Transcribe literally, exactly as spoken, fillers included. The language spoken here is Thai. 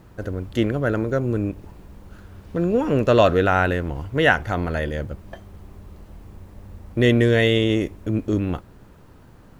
แต่มันกินเข้าไปแล้วมันก็มันมันง่วงตลอดเวลาเลยหมอไม่อยากทำอะไรเลยแบบเหนื่อยๆอึมๆอ่ะ